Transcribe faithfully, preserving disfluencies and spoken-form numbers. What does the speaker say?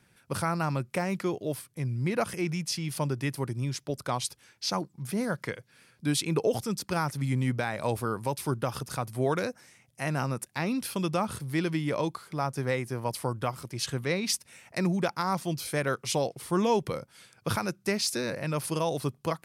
We gaan namelijk kijken of een middageditie van de Dit Wordt Het Nieuws podcast zou werken. Dus in de ochtend praten we je nu bij over wat voor dag het gaat worden. En aan het eind van de dag willen we je ook laten weten wat voor dag het is geweest en hoe de avond verder zal verlopen. We gaan het testen en dan vooral of het praktisch